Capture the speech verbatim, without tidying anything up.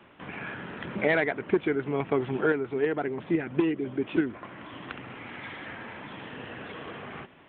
And I got the picture of this motherfucker from earlier, so everybody gonna see how big this bitch is.